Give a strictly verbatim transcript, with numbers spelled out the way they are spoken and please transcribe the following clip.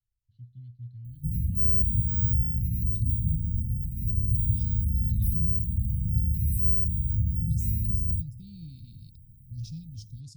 شفت وقت كان نازل العيد كان نازل العيد بس تحس كان في مشاهد مش كويسه